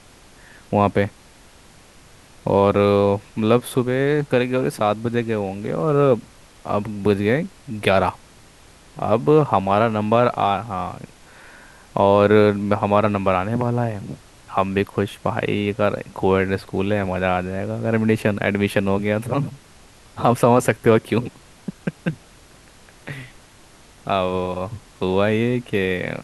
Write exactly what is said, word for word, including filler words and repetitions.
वहाँ पे। और अ, मतलब सुबह करीब करीब सात बजे गए होंगे, और अब बज गए ग्यारह। अब हमारा नंबर आ हाँ, और हमारा नंबर आने वाला है। हम भी खुश भाई, अगर कोएड स्कूल है मज़ा आ जाएगा अगर एडमिशन एडमिशन हो गया तो। आप समझ सकते हो क्यों। अब हुआ ये कि